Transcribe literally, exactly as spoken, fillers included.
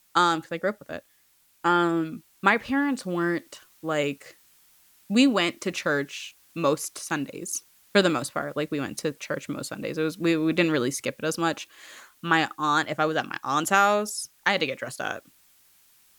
um, because I grew up with it. Um, my parents weren't like, we went to church most Sundays for the most part. Like we went to church most Sundays. It was we we didn't really skip it as much. My aunt, if I was at my aunt's house, I had to get dressed up.